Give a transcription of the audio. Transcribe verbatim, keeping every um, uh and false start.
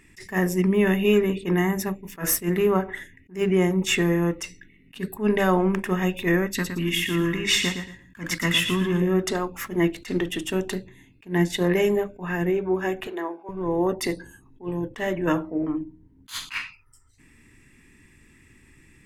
Azimio hili kinaweza kufasiliwa dhidi ya nchi yoyote, kikundi au mtu haki yoyote kujishughulisha katika shughuli yoyote au kufanya kitendo chochote kinacholenga kuharibu haki na uhuru wowote uliotajwa humu.